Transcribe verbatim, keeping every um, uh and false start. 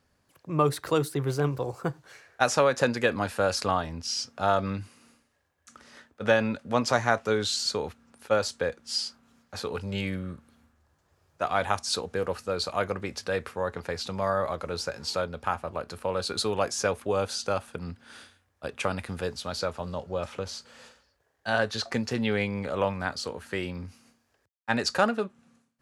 most closely resemble. That's how I tend to get my first lines. Um, but then once I had those sort of first bits, I sort of knew that I'd have to sort of build off of those. I got to beat today before I can face tomorrow. I got to set in stone the path I'd like to follow. So it's all like self-worth stuff and like trying to convince myself I'm not worthless. Uh, just continuing along that sort of theme. And it's kind of a